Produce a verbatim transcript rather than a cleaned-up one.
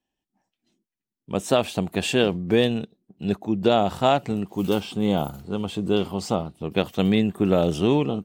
מצב שאתה מקשר בין נקודה אחת לנקודה שנייה, זה מה שדרך עושה, אתה לוקח את המין נקודה הזו